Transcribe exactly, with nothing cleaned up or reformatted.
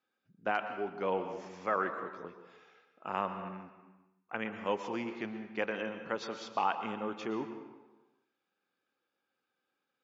that will go very quickly. Um, I mean, hopefully you can get an impressive spot in or two.